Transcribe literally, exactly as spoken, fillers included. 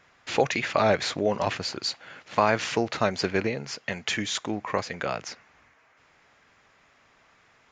forty-five sworn officers, five full-time civilians, and two school crossing guards.